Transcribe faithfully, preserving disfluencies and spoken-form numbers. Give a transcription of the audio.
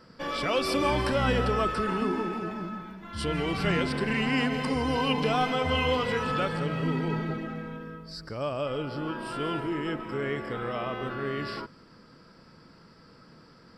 Все смолкает вокруг, слушая скрипку, дамы в ложе вздохнут, скажут с улыбкой храбрый.